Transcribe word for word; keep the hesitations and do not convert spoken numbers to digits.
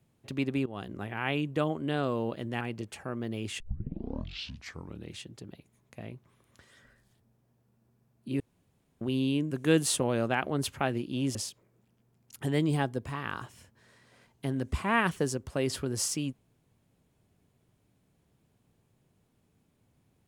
to be the B one. Like, I don't know, and that determination, determination to make, okay? You weed, the good soil, that one's probably the easiest. And then you have the path. And the path is a place where the seed